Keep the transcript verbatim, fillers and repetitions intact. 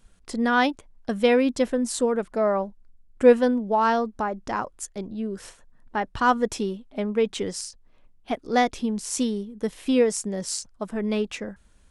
Tonight, a very different sort of girl, driven wild by doubts and youth, by poverty and riches, had let him see the fierceness of her nature.